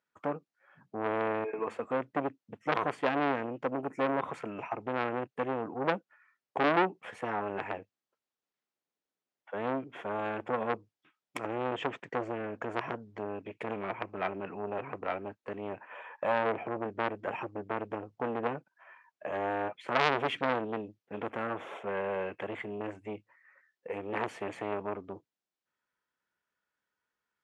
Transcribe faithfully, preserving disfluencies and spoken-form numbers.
أكتر، والوثائقيات دي بت بتلخّص يعني يعني أنت ممكن تلاقي ملخّص الحربين العالمية التانية والأولى كلّه في ساعة والّا حاجة. فاهم؟ فتقعد يعني أنا شُفت كذا كذا حد بيتكلّم عن الحرب العالمية الأولى، الحرب العالمية التانية، آآ الحروب الباردة، الحرب الباردة، كل ده آآ بصراحة ما فيش ملل منه، إن أنت تعرف آه، تاريخ الناس دي، الناحية السياسية برضه.